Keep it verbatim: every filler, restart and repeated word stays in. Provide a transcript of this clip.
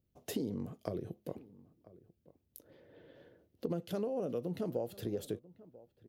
team allihopa. De här kanalerna, de kan vara av tre stycken.